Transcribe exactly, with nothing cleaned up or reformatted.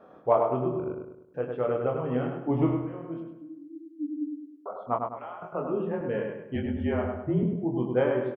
quatro, sete horas da manhã, o Jubileu na Praça dos Remédios, e no dia cinco do dez,